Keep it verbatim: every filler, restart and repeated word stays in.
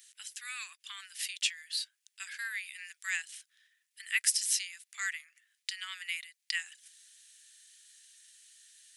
A throw upon the features, a hurry in the breath, an ecstasy of parting, denominated death.